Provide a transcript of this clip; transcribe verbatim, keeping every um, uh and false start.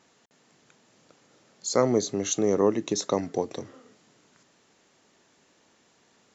самые смешные ролики с компотом